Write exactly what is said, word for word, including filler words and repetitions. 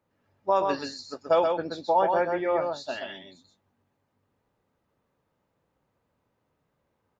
Love is the falcon's flight over your sands.